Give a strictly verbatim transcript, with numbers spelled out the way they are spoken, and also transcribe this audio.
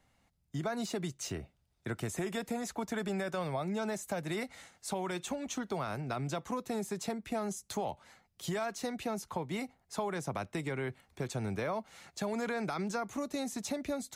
이바니셰비치. 이렇게 세계 테니스 코트를 빛내던 왕년의 스타들이 서울에 총출동한 남자 프로테니스 챔피언스 투어 기아 챔피언스컵이 서울에서 맞대결을 펼쳤는데요. 자, 오늘은 남자 프로테니스 챔피언스